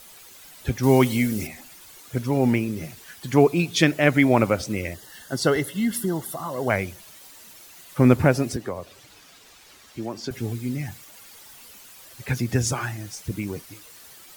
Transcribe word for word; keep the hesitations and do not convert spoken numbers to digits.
to draw you near, to draw me near, to draw each and every one of us near. And so if you feel far away from the presence of God, he wants to draw you near because he desires to be with you.